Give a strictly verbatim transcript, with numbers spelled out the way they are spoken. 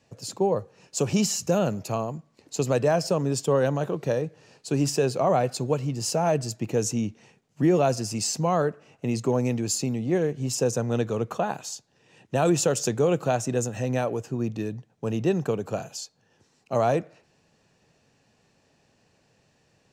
the score. So he's stunned, Tom. So as my dad's telling me the story, I'm like, okay. So he says, all right, so what he decides is because he realizes he's smart and he's going into his senior year, he says, I'm gonna go to class. Now he starts to go to class, he doesn't hang out with who he did when he didn't go to class, all right?